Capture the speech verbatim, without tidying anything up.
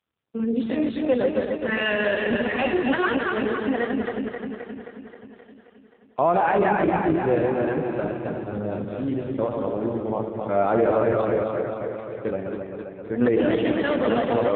ما عنديش مشكلة بس اه لا عادي عادي عادي في لسه واحدة فعادي عادي عادي كده يعني